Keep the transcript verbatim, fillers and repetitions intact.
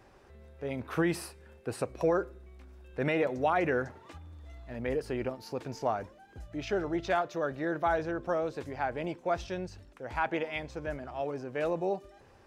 They increase the support, they made it wider, and they made it so you don't slip and slide. Be sure to reach out to our Gear Advisor pros if you have any questions. They're happy to answer them and always available.